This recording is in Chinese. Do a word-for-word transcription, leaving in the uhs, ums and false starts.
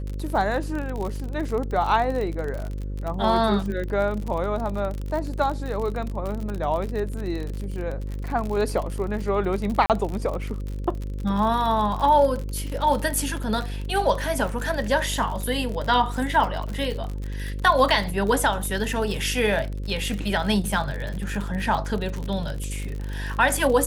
就反正是我是那时候是比较 I 的一个人，然后就是跟朋友他们、嗯、但是当时也会跟朋友他们聊一些自己就是看过的小说，那时候流行霸总小说。哦哦去哦，但其实可能因为我看小说看的比较少，所以我倒很少聊这个。但我感觉我小学的时候也是也是比较内向的人，就是很少特别主动的去，而且我